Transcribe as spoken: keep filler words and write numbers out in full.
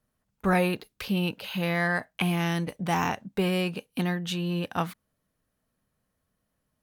bright pink hair and that big energy of